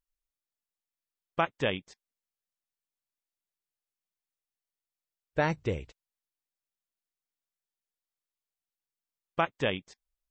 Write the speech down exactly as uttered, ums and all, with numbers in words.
Backdate. Backdate. Backdate.